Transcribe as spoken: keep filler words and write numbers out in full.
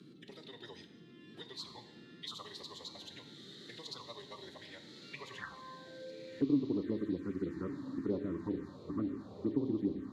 y por tanto no puedo ir. Vuelto el siervo, hizo saber estas cosas a su señor. Entonces enojado el padre de familia dijo a su hijo: de pronto por las plazas y las calles de la ciudad, y crea acá a los jóvenes, los mancos, los cojos y los ciegos,